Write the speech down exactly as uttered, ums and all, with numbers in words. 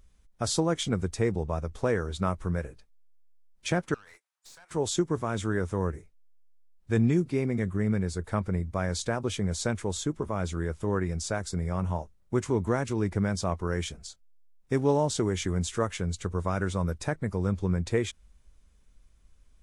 A selection of the table by the player is not permitted. Chapter eight. Central Supervisory Authority. The new gaming agreement is accompanied by establishing a central supervisory authority in Saxony-Anhalt, which will gradually commence operations. It will also issue instructions to providers on the technical implementation